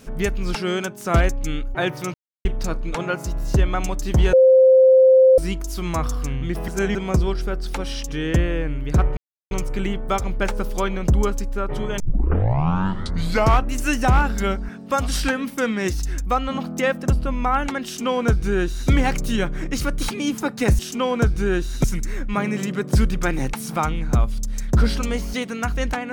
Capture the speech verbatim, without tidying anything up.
Wir hatten so schöne Zeiten, als wir uns geliebt hatten und als ich dich immer motiviert Musik zu machen. Mir fiel es immer so schwer zu verstehen. Wir hatten uns geliebt, waren beste Freunde und du hast dich dazu entschieden. Ja, diese Jahre waren so schlimm für mich, waren nur noch die Hälfte des normalen Menschen ohne dich. Merkt ihr, ich werd dich nie vergessen ohne dich. Meine Liebe zu dir war nicht zwanghaft. Kuschel mich jede Nacht in deine